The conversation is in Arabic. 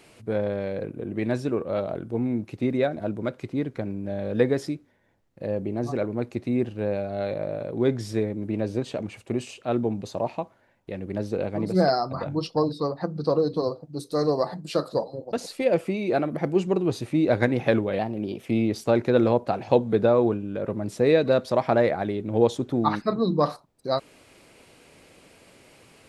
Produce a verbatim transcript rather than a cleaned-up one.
اللي بينزل آه، ألبوم كتير، يعني ألبومات كتير، كان ليجاسي بينزل اه. ألبومات كتير. آه، ويجز ما بينزلش، ما شفتلوش ألبوم بصراحة، يعني بينزل أغاني بس بس. ما ما ده بحبوش خالص، ولا بحب طريقته، ولا بحب ستايله، ولا بحب شكله عموما بس اصلا. في في انا ما بحبوش برضو، بس في اغاني حلوه يعني، في ستايل كده اللي هو بتاع الحب ده والرومانسيه ده، بصراحه لايق عليه ان هو صوته. احسب له البخت يعني.